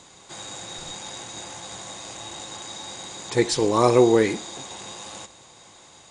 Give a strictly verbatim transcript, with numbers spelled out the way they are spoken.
Takes a lot of weight.